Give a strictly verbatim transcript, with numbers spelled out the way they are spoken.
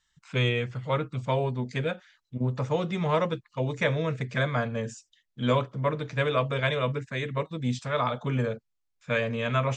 في في حوار التفاوض وكده. والتفاوض دي مهارة بتقويك عموما في الكلام مع الناس، اللي هو برضه كتاب الأب الغني والأب الفقير برضه بيشتغل على كل ده. فيعني أنا